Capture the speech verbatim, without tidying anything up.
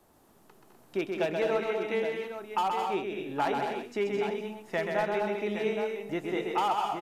कि career oriented आपके life changing seminar लेने के लिए जिससे आप